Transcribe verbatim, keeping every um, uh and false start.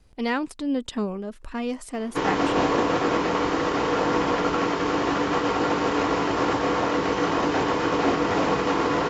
announced in a tone of pious satisfaction.